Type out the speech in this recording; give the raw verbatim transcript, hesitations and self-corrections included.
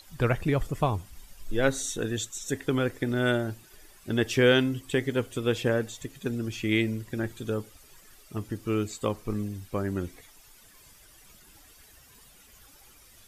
directly off the farm? Yes, I just stick the milk in a in a churn, take it up to the shed, stick it in the machine, connect it up, and people stop and buy milk.